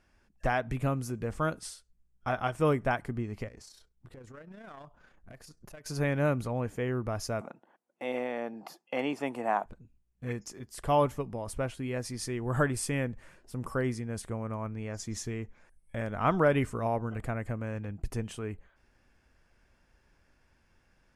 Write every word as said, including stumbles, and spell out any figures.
that becomes the difference. I, I feel like that could be the case. Because right now, Texas A and M is only favored by seven. And anything can happen. It's it's college football, especially the S E C. We're already seeing some craziness going on in the S E C. And I'm ready for Auburn to kind of come in and potentially